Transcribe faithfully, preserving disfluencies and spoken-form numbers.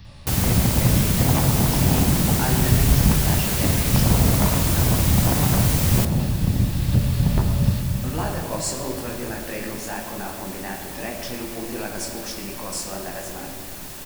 Vlada Kosova utvrdila je predlog zakona o kombinatu Trepča i uputila ga Skupštini Kosova na razmatranje.